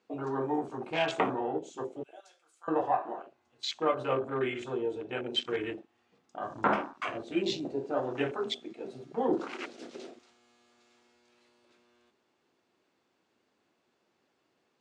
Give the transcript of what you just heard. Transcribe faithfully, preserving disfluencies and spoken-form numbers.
to remove from casting molds. So for that, I prefer the Hotline. It scrubs out very easily, as I demonstrated. Um, it's easy to tell the difference because it's blue.